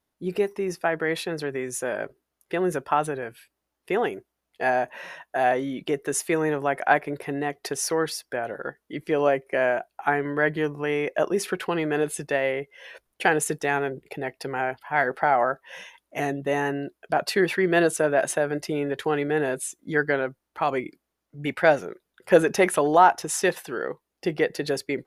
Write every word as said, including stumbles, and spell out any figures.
you get these vibrations or these uh, feelings of positive feeling. Uh, uh, you get this feeling of like, I can connect to source better. You feel like uh, I'm regularly, at least for twenty minutes a day, trying to sit down and connect to my higher power. And then about two or three minutes of that seventeen to twenty minutes, you're going to probably be present, because it takes a lot to sift through to get to just being